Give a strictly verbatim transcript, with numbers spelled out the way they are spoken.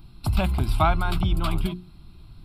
Attackers, five man deep, not including...